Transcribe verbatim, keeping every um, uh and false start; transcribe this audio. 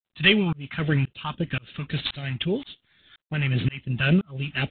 Today we'll be covering the topic of focused design tools. My name is Nathan Dunn, a lead app